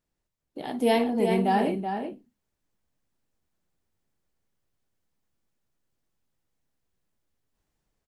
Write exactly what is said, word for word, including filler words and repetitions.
Dạ, thì anh có thể đến đấy. Đến đấy.